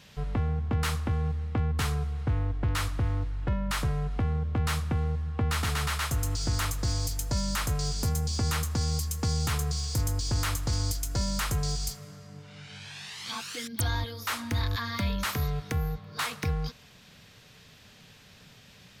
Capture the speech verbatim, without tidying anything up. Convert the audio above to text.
Popping bottles on the ice.